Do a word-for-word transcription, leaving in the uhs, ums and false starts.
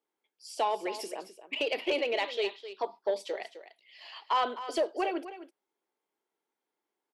solve racism, right? If anything, it actually help bolster it. Um, so what I would, what I would